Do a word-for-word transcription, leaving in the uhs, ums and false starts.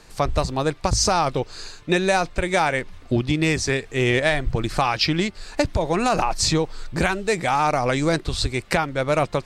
fantasma del passato. Nelle altre gare Udinese e Empoli facili, e poi con la Lazio grande gara, la Juventus che cambia peraltro